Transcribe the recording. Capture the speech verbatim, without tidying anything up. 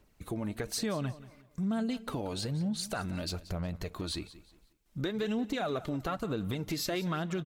di comunicazione, ma le cose non stanno esattamente così. Benvenuti alla puntata del ventisei maggio